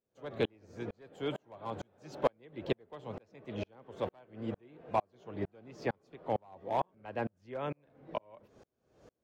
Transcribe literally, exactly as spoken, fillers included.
Je souhaite que les études soient rendues disponibles. Les Québécois sont assez intelligents pour se faire une idée basée sur les données scientifiques qu'on va avoir. Madame Dionne